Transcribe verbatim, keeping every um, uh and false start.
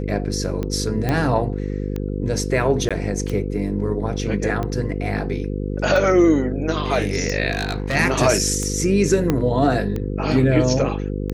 episodes. So now nostalgia has kicked in. We're watching okay. Downton Abbey. Oh, nice. Yeah, back nice. to season one. Oh, you know, good stuff.